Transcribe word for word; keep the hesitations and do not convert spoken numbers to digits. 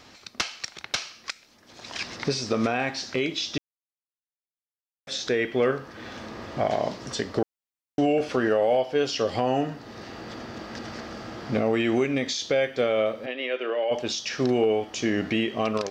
This is the Max H D stapler. Uh, it's a great tool for your office or home. No, you wouldn't expect uh, any other office tool to be unreliable.